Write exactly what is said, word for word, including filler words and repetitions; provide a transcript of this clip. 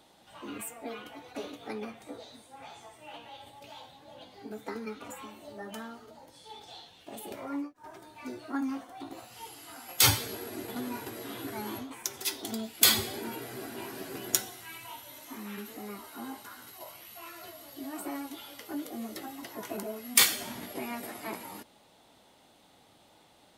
and spread takpan na ito. Butang na ito sa ibabaw. Tapos i-on i-on na ito. I-on na ito guys. I-on na ito. Ayan ito na ito. Diba sa on-on na ito. Ito doon. Para sa